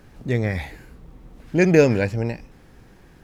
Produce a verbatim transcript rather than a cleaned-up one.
ยังไงเรื่องเดิมอยู่แล้วใช่ไหมเนี่ย